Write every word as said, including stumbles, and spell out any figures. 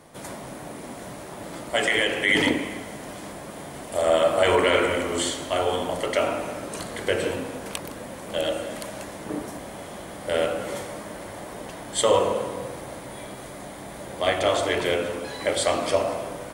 I think at the beginning, uh, I would like to use my own mother tongue, Tibetan. Uh, uh, so, my translator have some job.